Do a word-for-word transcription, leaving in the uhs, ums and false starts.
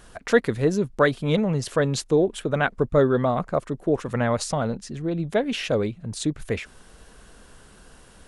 A trick of his of breaking in on his friend's thoughts with an apropos remark after a quarter of an hour's silence is really very showy and superficial.